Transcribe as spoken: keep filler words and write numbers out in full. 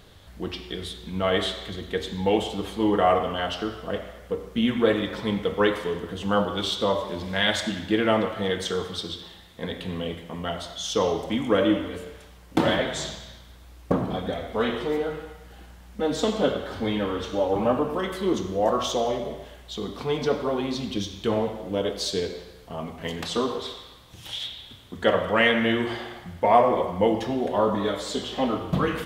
which is nice because it gets most of the fluid out of the master, right? But be ready to clean the brake fluid, because remember, this stuff is nasty. You get it on the painted surfaces and it can make a mess. So be ready with rags. I've got brake cleaner, and then some type of cleaner as well. Remember, brake fluid is water soluble, so it cleans up real easy. Just don't let it sit on the painted surface. We've got a brand new bottle of Motul R B F six hundred brake